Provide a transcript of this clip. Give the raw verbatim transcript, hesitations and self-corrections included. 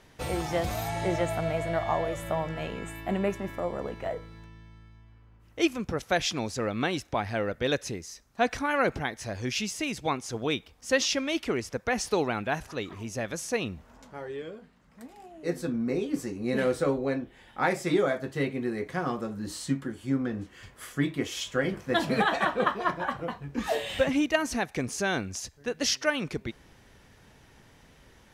It's just, it's just amazing. They're always so amazed, and it makes me feel really good. Even professionals are amazed by her abilities. Her chiropractor, who she sees once a week, says Shamika is the best all-round athlete he's ever seen. How are you? Great. It's amazing, you know, so when I see you, I have to take into the account of the superhuman, freakish strength that you have. But he does have concerns that the strain could be